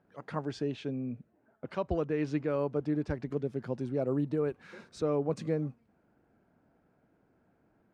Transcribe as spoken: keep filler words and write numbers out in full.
a conversation a couple of days ago, but due to technical difficulties, we had to redo it. So once again,